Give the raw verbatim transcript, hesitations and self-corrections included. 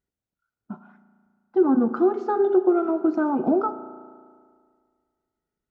あ、でもあの、香織さんのところのお子さんは音楽